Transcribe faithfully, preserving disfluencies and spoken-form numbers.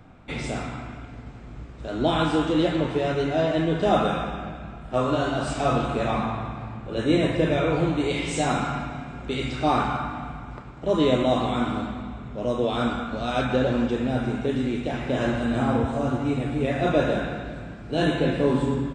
إحسان. فالله عز وجل يأمر في هذه الآية أن نتابع هؤلاء الأصحاب الكرام والذين اتبعوهم بإحسان بإتقان، رضي الله عنهم ورضوا عنه وأعد لهم جنات تجري تحتها الأنهار خالدين فيها أبدا، ذلك الفوز